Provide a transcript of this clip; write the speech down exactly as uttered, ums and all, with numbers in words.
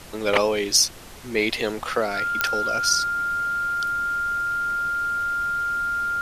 that always made him cry, he told us.